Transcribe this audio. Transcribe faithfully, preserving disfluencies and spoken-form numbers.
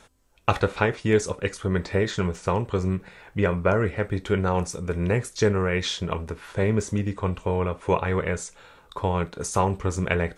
After five years of experimentation with SoundPrism, we are very happy to announce the next generation of the famous MIDI controller for iOS called SoundPrism Electro.